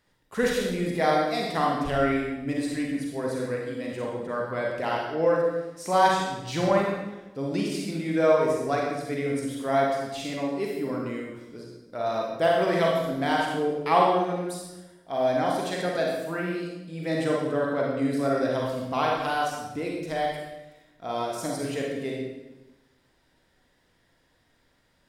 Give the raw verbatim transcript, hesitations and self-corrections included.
Christian news gallery and commentary, ministry and sports over at evangelical dark web dot org slash join. The least you can do, though, is like this video and subscribe to the channel if you are new. Uh, that really helps the Mashable algorithms. Uh, and also check out that free Evangelical Dark Web newsletter that helps you bypass big tech uh, censorship to get